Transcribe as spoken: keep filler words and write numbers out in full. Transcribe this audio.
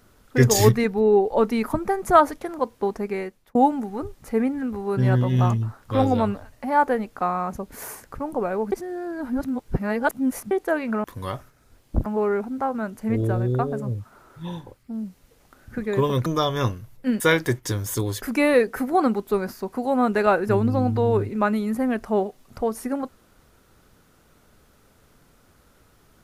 그리고 그치? 어디 뭐 어디 컨텐츠화 시키는 것도 되게 좋은 부분? 재밌는 부분이라던가 음, 그런 맞아. 것만 해야 되니까 그래서 그런 거 말고 같은 실질적인 그런 그런 거야? 그런 거를 한다면 재밌지 않을까? 그래서 오. 음, 그게 그러면 끝나면 응. 쌀 때쯤 쓰고 싶어. 그게 그거는 못 정했어. 그거는 내가 이제 어느 정도 음. 많이 인생을 더 더 지금부터